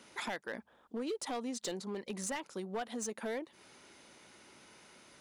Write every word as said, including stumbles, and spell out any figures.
Parker, will you tell these gentlemen exactly what has occurred?